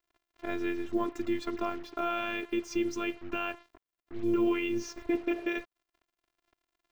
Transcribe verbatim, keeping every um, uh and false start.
as it is wont to do sometimes. Uh, it seems like that noise